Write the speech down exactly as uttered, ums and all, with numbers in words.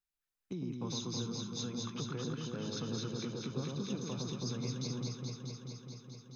E posso fazer o desenho que tu queres, é só dizer o que é que tu gostas e eu faço o desenho.